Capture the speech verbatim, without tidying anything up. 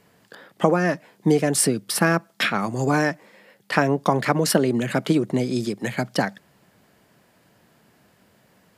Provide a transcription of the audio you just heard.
เพราะว่ามีการสืบทราบข่าวมาว่าทางกองทัพมุสลิมนะครับที่อยู่ในอียิปต์นะครับจาก